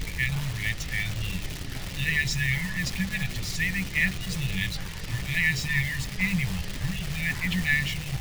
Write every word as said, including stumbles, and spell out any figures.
Rights Athlon. I S A R is committed to saving animals' lives through I S A R's annual Worldwide International